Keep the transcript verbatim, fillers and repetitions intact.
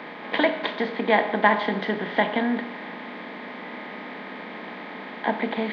click just to get the batch into the second application.